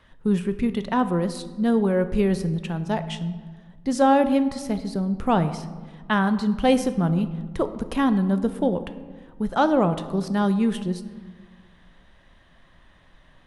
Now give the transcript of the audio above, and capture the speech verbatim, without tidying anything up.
whose reputed avarice nowhere appears in the transaction, desired him to set his own price, and, in place of money, took the cannon of the fort, with other articles now useless,